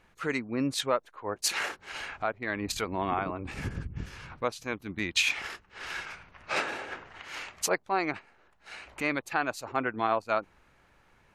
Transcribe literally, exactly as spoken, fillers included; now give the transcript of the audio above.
Pretty windswept courts out here in eastern Long Island, West Hampton Beach. It's like playing a game of tennis a hundred miles out